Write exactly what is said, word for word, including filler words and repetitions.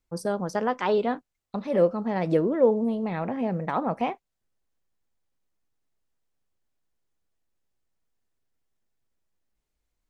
màu sơn, màu xanh lá cây đó, ông thấy được không, hay là giữ luôn nguyên màu đó, hay là mình đổi màu khác?